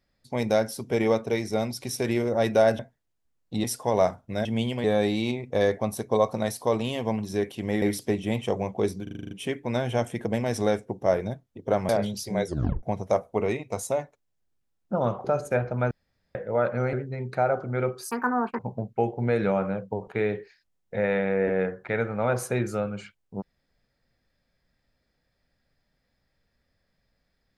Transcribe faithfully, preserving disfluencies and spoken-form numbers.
com idade superior a três anos, que seria a idade escolar, né? De mínima, e aí, é, quando você coloca na escolinha, vamos dizer que meio expediente, alguma coisa do tipo, né? Já fica bem mais leve para o pai, né? E para a mãe. Acho Sim, que sim, sim. mais a conta tá por aí, tá certo? Não, tá certo, mas eu, eu ainda encaro a primeira opção um pouco melhor, né? Porque, é, querendo ou não, é seis anos